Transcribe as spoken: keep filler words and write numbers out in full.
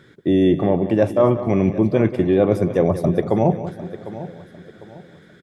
Y como que ya estaban como en un punto en el que yo ya me sentía bastante cómodo.